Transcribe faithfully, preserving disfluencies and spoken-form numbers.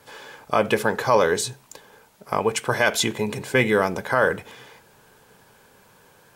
of different colors, uh, which perhaps you can configure on the card.